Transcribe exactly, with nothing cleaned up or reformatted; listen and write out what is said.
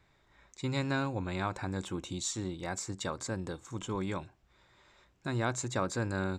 今天呢，我们要谈的主题是牙齿矫正的副作用。那牙齿矫正呢，